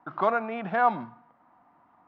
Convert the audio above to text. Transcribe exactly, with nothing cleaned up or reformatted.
You're going to need Him.